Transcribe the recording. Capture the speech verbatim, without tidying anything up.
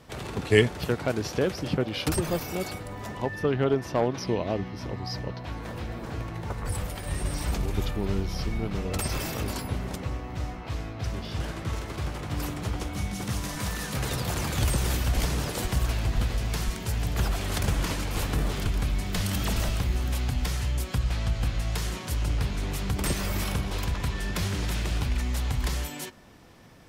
Okay. Ich höre keine Steps, ich höre die Schüsse fast nicht. Hauptsache ich höre den Sound so, ah, du bist auf dem Spot. Monotone Singen oder was ist das alles? Nicht.